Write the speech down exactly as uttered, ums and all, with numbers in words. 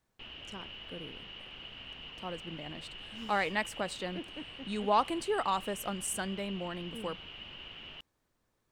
Todd, go to you. Todd has been banished. All right, next question. You walk into your office on Sunday morning before